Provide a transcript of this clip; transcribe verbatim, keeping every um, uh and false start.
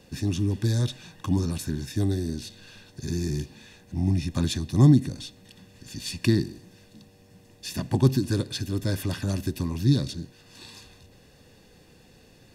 Elecciones europeas como de las elecciones eh, municipales y autonómicas. Es decir, sí que si tampoco te, te, se trata de flagelarte todos los días, ¿eh?